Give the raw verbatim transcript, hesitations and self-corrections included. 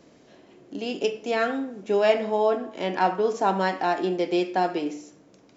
Lee Ek Tieng Joan Hon and Abdul Samad are in the database